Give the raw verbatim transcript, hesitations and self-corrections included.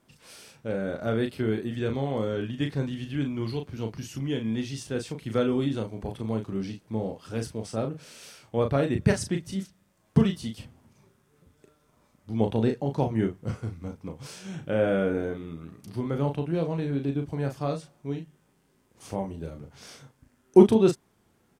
Euh, avec euh, évidemment euh, l'idée que l'individu est de nos jours de plus en plus soumis à une législation qui valorise un comportement écologiquement responsable. On va parler des perspectives politiques. Vous m'entendez encore mieux maintenant. Euh, vous m'avez entendu avant les, les deux premières phrases ? Oui ? Formidable. Autour de